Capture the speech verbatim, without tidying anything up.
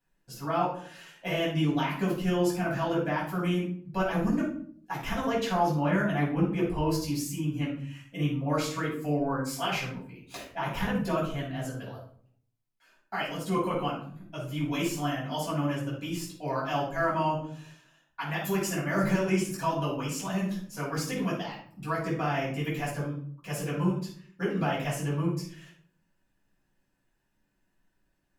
throughout, and the lack of kills kind of held it back for me. But I wouldn't have, I kind of like Charles Moyer, and I wouldn't be opposed to seeing him in a more straightforward slasher movie. I kind of dug him as a villain. All right, let's do a quick one. The Wasteland, also known as The Beast or El Paramo. On Netflix in America, at least, it's called The Wasteland, so we're sticking with that. Directed by David Castedemunt, written by Castedemunt.